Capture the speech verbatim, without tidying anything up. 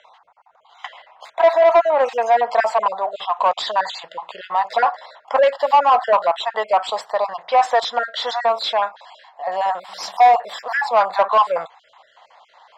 W preferowanym rozwiązaniu trasa ma długość około trzynaście i pół kilometra. Projektowana droga przebiega przez tereny piaseczne, krzyżując się z węzłem drogowym